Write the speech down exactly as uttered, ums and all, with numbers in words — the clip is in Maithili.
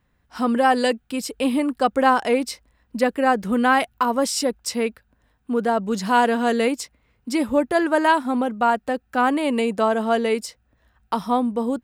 हमरा लग किछु एहन कपड़ा अछि जकरा धोनाय आवश्यक छैक मुदा बुझा रहल अछि जे होटलवला हमर बातक काने नहि दऽ रहल अछि आ हम बहुत